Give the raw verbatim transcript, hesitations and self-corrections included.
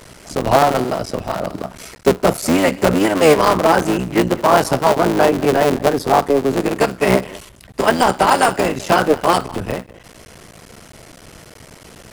सुभान अल्लाह सुभान अल्लाह। तो तफसीर कबीर में इमाम राजी जिल्द पाँच सफ़ा एक सौ निन्यानवे पर इस वाक़े को जिक्र करते हैं। तो अल्लाह ताला का इरशाद पाक जो है